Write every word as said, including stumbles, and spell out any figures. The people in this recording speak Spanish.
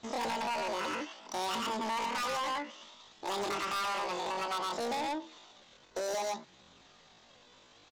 Simplemente, bueno, eh, hace dos años, el año pasado nos dieron la medalla Chile y